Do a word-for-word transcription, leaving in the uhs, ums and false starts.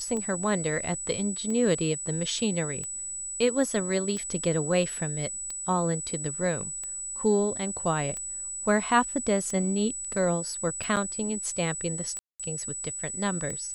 eclipsing her wonder at the ingenuity of the machinery. It was a relief to get away from it all into the room, cool and quiet, where half a dozen neat girls were counting and stamping the stockings with different numbers.